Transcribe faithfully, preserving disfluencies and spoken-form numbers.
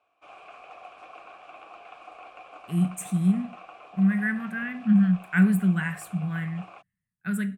eighteen when my grandma died. Mm-hmm. I was the last one. I was like